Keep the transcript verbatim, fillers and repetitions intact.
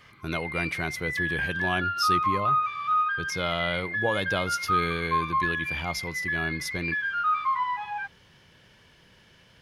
and that will go and transfer through to headline C P I. But uh, what that does to the ability for households to go and spend